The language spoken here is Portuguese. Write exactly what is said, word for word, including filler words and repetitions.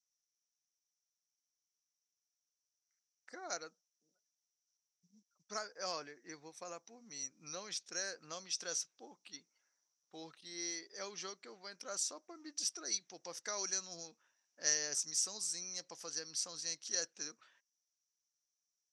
Cara, pra olha, eu vou falar por mim, não estre não me estressa por quê? Porque é o jogo que eu vou entrar só pra me distrair, pô, pra ficar olhando, eh, as missãozinha, pra fazer a missãozinha aqui, entendeu?